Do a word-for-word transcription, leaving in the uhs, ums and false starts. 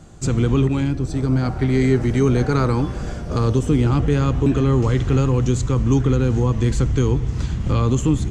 Available हुए हैं, तो उसी का मैं आपके लिए ये वीडियो लेकर आ रहा हूँ। दोस्तों यहाँ पे आप कलर वाइट कलर और जो इसका ब्लू कलर है वो आप देख सकते हो। दोस्तों